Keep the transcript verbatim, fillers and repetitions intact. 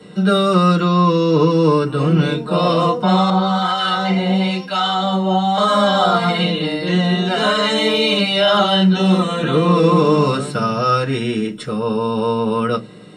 दरूद उनको पाने का वाहिद दरिया दुरूद सारी छोड़